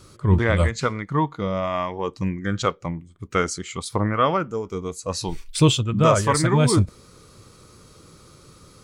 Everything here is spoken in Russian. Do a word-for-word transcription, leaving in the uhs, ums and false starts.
круг. Да, да, гончарный круг, а, вот он, гончар там пытается еще сформировать, да, вот этот сосуд. Слушай, да, да, да я согласен.